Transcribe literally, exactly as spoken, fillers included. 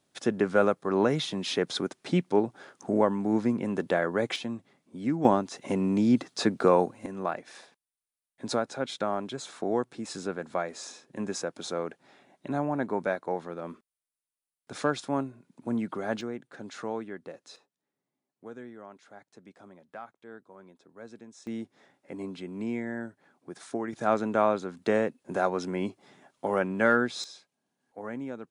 to develop relationships with people who are moving in the direction you want and need to go in life. And so I touched on just four pieces of advice in this episode, and I want to go back over them. The first one, when you graduate, control your debt. Whether you're on track to becoming a doctor, going into residency, an engineer with forty thousand dollars of debt, that was me, or a nurse, or any other